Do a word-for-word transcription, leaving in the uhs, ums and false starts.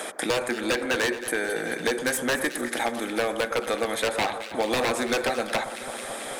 طلعت من اللجنه لقيت لقيت ناس ماتت، قلت الحمد لله والله قدر الله ما شاء فعل، والله العظيم لا تحلم تحت.